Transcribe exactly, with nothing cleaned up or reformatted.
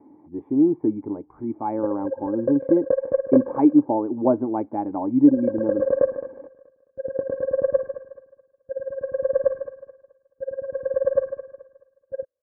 positioning, so you can like pre-fire around corners and shit. In Titanfall, it wasn't like that at all. You didn't need to know them.